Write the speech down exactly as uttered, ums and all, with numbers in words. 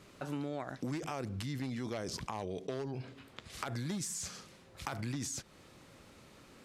more. We are giving you guys our all, at least, at least